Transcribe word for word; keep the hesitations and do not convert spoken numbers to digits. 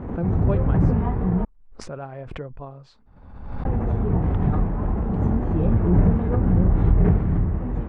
I'm quite myself, said I after a pause.